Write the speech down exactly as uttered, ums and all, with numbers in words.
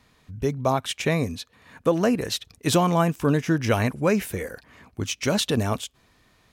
big box chains. The latest is online furniture giant Wayfair, which just announced